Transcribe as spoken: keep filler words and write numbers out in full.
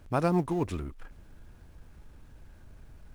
Madame Gordeloup.